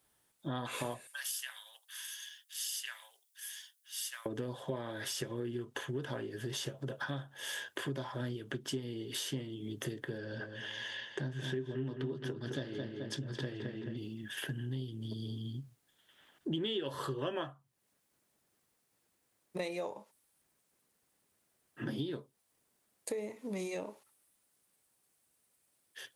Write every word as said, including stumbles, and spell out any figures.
啊，好，那小小小的话，小有葡萄也是小的哈，葡萄好像也不界限于这个，但是水果那么多，怎么在怎么在分类里？里面有核吗？没有。没有。对，没有。